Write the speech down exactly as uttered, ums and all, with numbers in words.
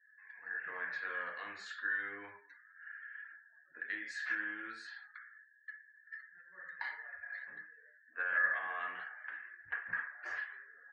We're going to unscrew the eight screws that are on